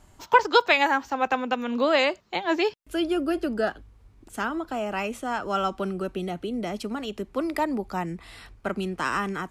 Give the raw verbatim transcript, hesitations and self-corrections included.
of course gue pengen sama, sama teman-teman gue, ya nggak sih? Setuju, gue juga sama kayak Raisa, walaupun gue pindah-pindah, cuman itu pun kan bukan permintaan